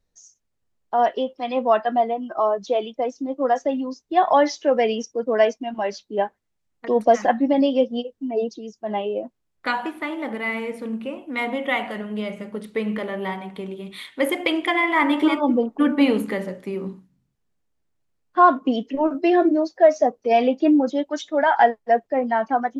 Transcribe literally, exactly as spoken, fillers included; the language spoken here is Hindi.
अ, एक मैंने वाटरमेलन जेली का इसमें थोड़ा सा यूज किया, और स्ट्रॉबेरीज को थोड़ा इसमें मर्ज किया। तो अच्छा, बस अभी मैंने यही एक नई चीज बनाई है। काफी सही लग रहा है ये सुन के। मैं भी ट्राई करूंगी ऐसा कुछ पिंक कलर लाने के लिए। वैसे पिंक कलर लाने के लिए हाँ बिल्कुल। बीटरूट भी यूज कर सकती हूँ। हाँ बीटरूट भी हम यूज कर सकते हैं, लेकिन मुझे कुछ थोड़ा अलग करना था, मतलब